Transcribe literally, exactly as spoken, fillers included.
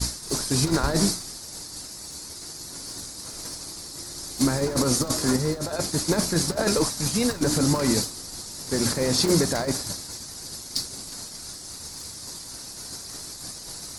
اكسجين عادي. ما هي بالظبط دي هي بقى بتتنفس بقى الاكسجين اللي في الميه في الخياشيم بتاعتها.